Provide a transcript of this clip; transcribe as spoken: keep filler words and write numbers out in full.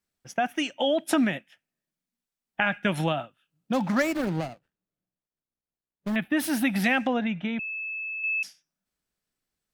That's the ultimate act of love. No greater love. And if this is the example that he gave,